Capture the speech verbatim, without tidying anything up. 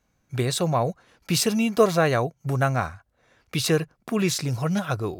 बे समाव बिसोरनि दरजायाव बुनाङा। बिसोर पुलिस लिंहरनो हागौ।